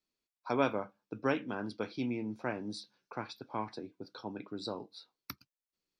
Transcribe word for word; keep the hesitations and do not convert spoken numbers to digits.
However, the Brakeman's bohemian friends crash the party, with comic results.